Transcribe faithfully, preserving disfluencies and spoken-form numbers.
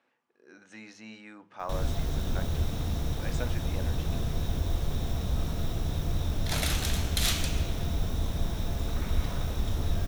the Z U policies affecting essentially the energy.